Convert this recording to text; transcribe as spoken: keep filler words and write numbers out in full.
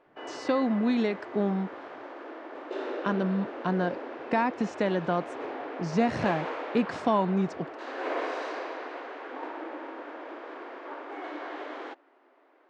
Het is zo moeilijk om aan de, aan de kaak te stellen dat zeggen, ik val niet op